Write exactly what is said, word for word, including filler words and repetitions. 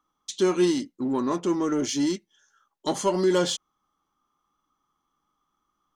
ou en entomologie, en formulation